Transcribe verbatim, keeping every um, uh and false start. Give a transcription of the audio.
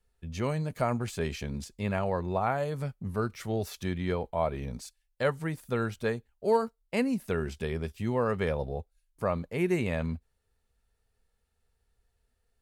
Join the conversations in our live virtual studio audience every Thursday or any Thursday that you are available from eight a.m.